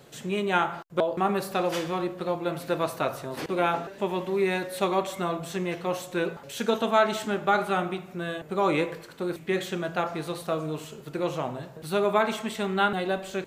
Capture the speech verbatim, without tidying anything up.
Bo mamy w Stalowej Woli problem z dewastacją, która powoduje coroczne olbrzymie koszty. Przygotowaliśmy bardzo ambitny projekt, który w pierwszym etapie został już wdrożony. Wzorowaliśmy się na najlepszych